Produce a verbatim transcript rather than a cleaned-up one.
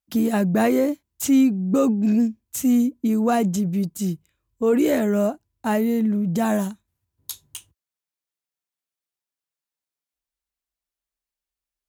Báńkì Àgbáyé ti gbógun ti ìwà jìbìtì orí ẹ̀rọ ayélujára.